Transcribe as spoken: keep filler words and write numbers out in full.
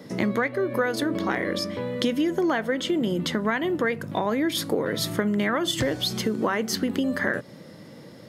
and breaker grows or pliers give you the leverage you need to run and break all your scores from narrow strips to wide sweeping curves.